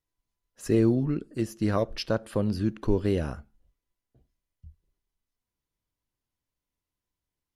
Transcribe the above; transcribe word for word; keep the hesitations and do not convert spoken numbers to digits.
Seoul ist die Hauptstadt von Südkorea.